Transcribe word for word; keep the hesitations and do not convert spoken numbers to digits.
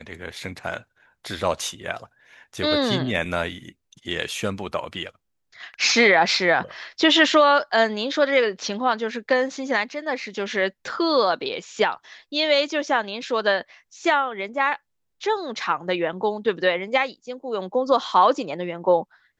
这个生产制造企业了，结果今嗯。年呢也也宣布倒闭了。是啊，是啊，就是说，嗯、您说的这个情况就是跟新西兰真的是就是特别像，因为就像您说的，像人家正常的员工，对不对？人家已经雇佣工作好几年的员工，